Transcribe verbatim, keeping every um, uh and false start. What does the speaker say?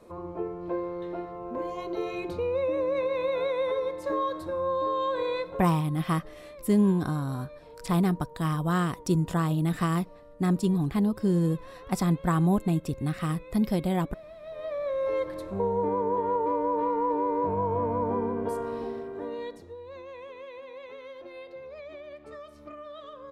แปลนะคะซึ่งใช้นามปากกาว่าจินไตรนะคะนามจริงของท่านก็คืออาจารย์ปราโมทในจิตนะคะท่านเคยได้รับ